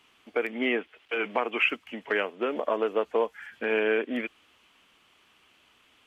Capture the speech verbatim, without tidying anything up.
Camper nie jest bardzo szybkim pojazdem, ale za to i